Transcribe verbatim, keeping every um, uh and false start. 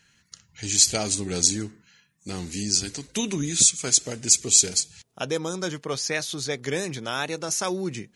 registrados no Brasil, na Anvisa. Então, tudo isso faz parte desse processo. A demanda de processos é grande na área da saúde.